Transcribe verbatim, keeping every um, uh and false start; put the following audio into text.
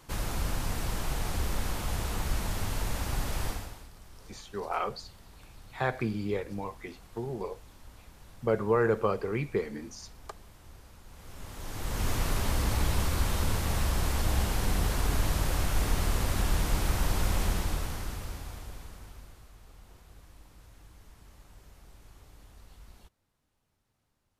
Is your house. Happy he had mortgage approval, but worried about the repayments.